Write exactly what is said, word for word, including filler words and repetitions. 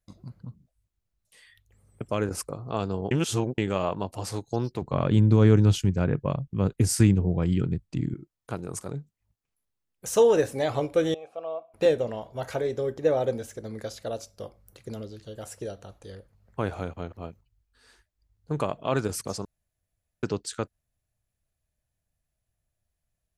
やっぱあれですか。あの、もし趣味が、まあ、パソコンとかインドア寄りの趣味であれば、まあ、エスイー の方がいいよねっていう感じなんですかね。そうですね、本当にその程度の、まあ、軽い動機ではあるんですけど、昔からちょっとテクノロジー系が好きだったっていう。はいはいはいはい。なんか、あれですか、その、どっちか